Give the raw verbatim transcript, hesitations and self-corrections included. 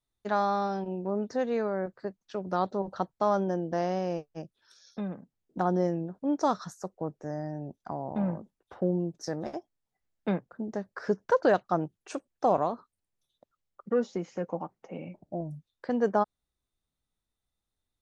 이랑 몬트리올 그쪽 나도 갔다 왔는데 응, 나는 혼자 갔었거든. 어, 응, 봄쯤에? 응. 근데 그때도 약간 춥더라. 그럴 수 있을 것 같아. 어. 근데 나